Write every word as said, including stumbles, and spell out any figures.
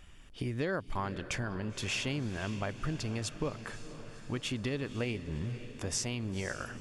He thereupon determined to shame them by printing his book, which he did at Leyden the same year.